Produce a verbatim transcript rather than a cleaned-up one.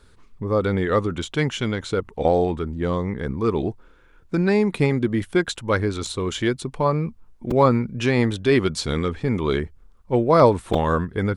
Without any other distinction except old and young and little, the name came to be fixed by his associates upon one James Davidson of Hindley, a wild farm in the